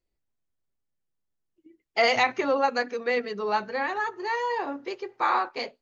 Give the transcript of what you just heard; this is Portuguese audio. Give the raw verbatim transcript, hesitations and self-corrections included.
É aquilo lá daquele meme do ladrão, é ladrão, pickpocket.